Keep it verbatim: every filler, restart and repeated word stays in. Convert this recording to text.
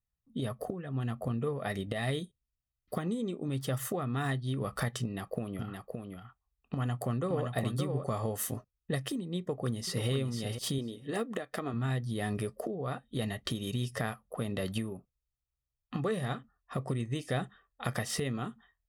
ya kula, mwanakondoo alidai, "Kwa nini umechafua maji wakati ninakunywa?" Ninakunywa. Mwanakondoo alijibu kwa hofu, "Lakini nipo kwenye sehemu ya chini, labda kama maji yangekuwa yanatiririka kwenda juu." Mbweha hakuridhika, akasema,